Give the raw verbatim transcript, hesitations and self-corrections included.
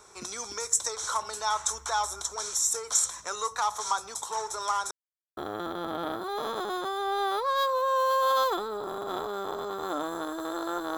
A new mixtape coming out two thousand twenty-six, and look out for my new clothing line.